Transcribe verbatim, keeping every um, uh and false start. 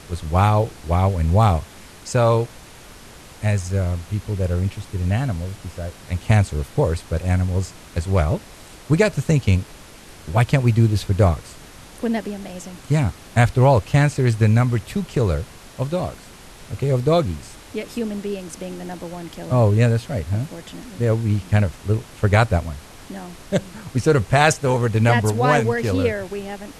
was wow, wow, and wow. So as uh, people that are interested in animals, besides, and cancer, of course, but animals as well, we got to thinking, why can't we do this for dogs? Wouldn't that be amazing? Yeah. After all, cancer is the number two killer of dogs, okay, of doggies. Yet human beings being the number one killer. Oh, yeah, that's right, huh? Unfortunately. Yeah, we kind of little, forgot that one. No. We sort of passed over to number one killer. That's why we're killer. here. We haven't